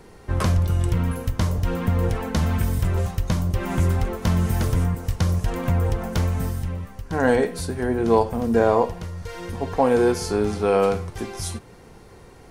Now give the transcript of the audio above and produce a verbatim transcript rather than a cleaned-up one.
Alright, so here it is all honed out. The whole point of this is uh, get this